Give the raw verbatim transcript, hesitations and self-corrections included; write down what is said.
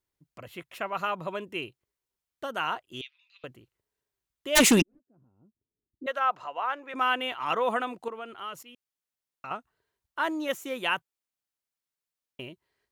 प्रशिक्षवः भवन्ति तदा एवं भवति। तेषु एकः यदा भवान् विमाने आरोहणं कुर्वन् आसीत् तदा अन्यस्य यात्रिकाः